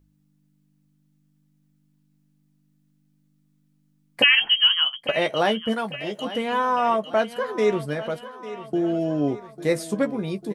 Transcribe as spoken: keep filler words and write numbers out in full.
É, lá em Pernambuco tem a Praia dos Carneiros, né? Praia dos Carneiros, o, que é super bonito.